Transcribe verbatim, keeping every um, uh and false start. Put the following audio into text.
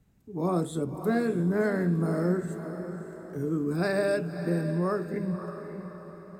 was a veterinary nurse who had been working